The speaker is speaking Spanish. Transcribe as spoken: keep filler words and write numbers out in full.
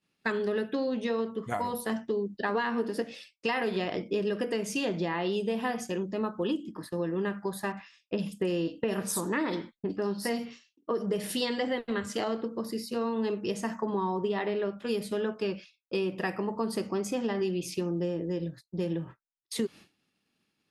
buscando lo tuyo, tus Claro. cosas, tu trabajo. Entonces, claro, ya es lo que te decía, ya ahí deja de ser un tema político, se vuelve una cosa este, personal. Entonces, o defiendes demasiado tu posición, empiezas como a odiar el otro y eso es lo que eh, trae como consecuencia es la división de, de los, de los ciudadanos.